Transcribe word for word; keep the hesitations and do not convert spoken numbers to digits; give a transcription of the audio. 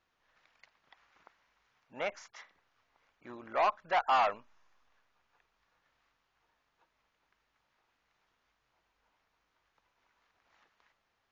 Next, you lock the arm